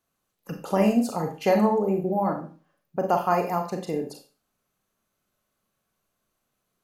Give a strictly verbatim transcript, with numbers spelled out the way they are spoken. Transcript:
The plains are generally warm, but the high altitudes